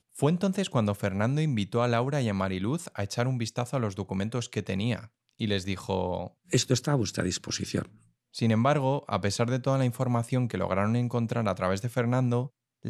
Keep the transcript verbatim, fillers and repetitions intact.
Fue entonces cuando Fernando invitó a Laura y a Mariluz a echar un vistazo a los documentos que tenía y les dijo: esto está a vuestra disposición. Sin embargo, a pesar de toda la información que lograron encontrar a través de Fernando,